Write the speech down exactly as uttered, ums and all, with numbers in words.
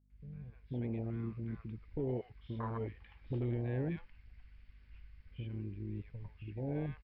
Swinging around into the port side. Hello. Shows you something there.